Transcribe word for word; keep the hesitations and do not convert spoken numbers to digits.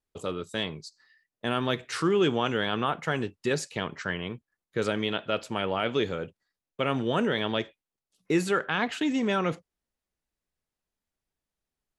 with other things. And I'm like truly wondering, I'm not trying to discount training because I mean, that's my livelihood, but I'm wondering, I'm like, is there actually the amount of